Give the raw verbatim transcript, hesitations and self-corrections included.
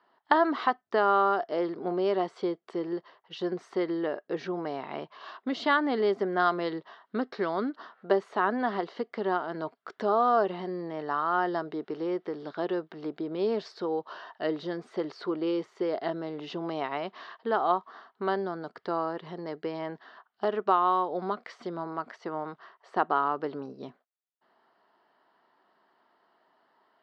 أم حتى ال ممارسة الجنس الجماعي، مش يعني لازم نعمل متلُن، بس عنّا هالفكرة إنّو كتار هن العالم بي بلاد الغرب اللي بيمارسوا الجنس الثلاثي أم الجماعي، لأ منُّن كتار، هن بين أربعة و maximum maximum سبعة بالميّة.